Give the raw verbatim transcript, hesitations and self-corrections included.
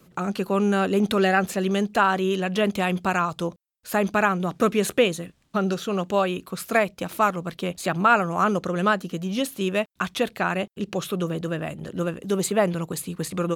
anche con le intolleranze alimentari, la gente ha imparato, sta imparando a proprie spese, quando sono poi costretti a farlo perché si ammalano o hanno problematiche digestive, a cercare il posto dove, dove, vende, dove, dove si vendono questi, questi prodotti.